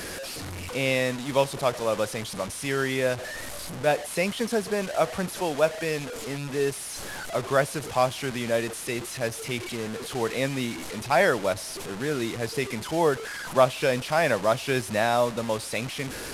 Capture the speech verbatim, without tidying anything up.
And you've also talked a lot about sanctions on Syria. That sanctions has been a principal weapon in this aggressive posture the United States has taken toward, and the entire West really has taken toward Russia and China. Russia is now the most sanctioned